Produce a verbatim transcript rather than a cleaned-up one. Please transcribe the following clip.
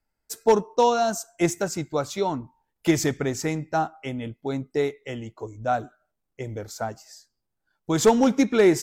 por todas esta situación que se presenta en el puente helicoidal en Versalles. Pues son múltiples